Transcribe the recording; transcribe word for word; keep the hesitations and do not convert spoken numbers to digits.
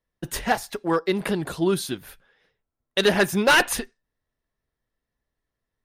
the tests were inconclusive, and it has not